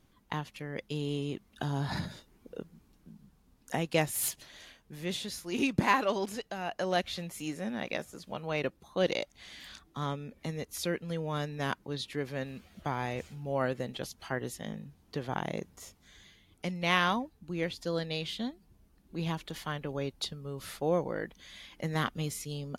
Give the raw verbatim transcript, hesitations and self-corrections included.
after a, uh, I guess, viciously battled uh, election season, I guess is one way to put it. Um, and it's certainly one that was driven by more than just partisan divides. And now we are still a nation. We have to find a way to move forward. And that may seem